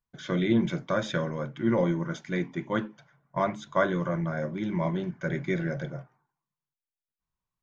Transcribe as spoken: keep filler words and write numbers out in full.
Põhjuseks oli ilmselt asjaolu, et Ülo juurest leiti kott Ants Kaljuranna ja Vilma Vinteri kirjadega.